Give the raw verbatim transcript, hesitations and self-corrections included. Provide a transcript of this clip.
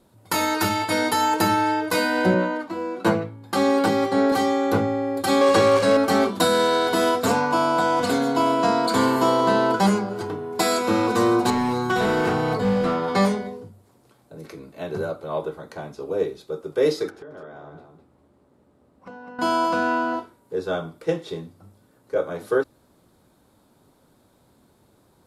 And you can end it up in all different kinds of ways. But the basic turnaround is I'm pinching, got my first